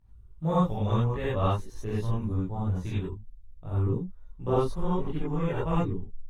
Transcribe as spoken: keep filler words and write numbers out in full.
মই সময়মতে bus station গৈ পোৱা নাছিলোঁ আৰু বাছখনত উঠিবই নাপালোঁ।